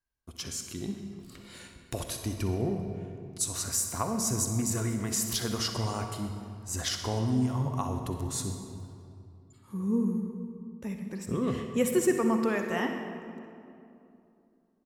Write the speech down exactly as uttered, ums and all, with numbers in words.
Česky. Podtitul Co se stalo se zmizelými středoškoláky ze školního autobusu. Uh, to je tak drsný. Uh. Jestli si pamatujete,